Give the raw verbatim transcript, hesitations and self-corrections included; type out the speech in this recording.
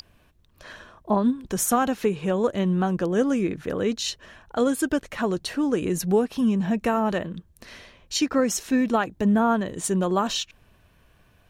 On the side of a hill in Mangaliliu village, Elizabeth Kalatuli is working in her garden. She grows food like bananas in the lush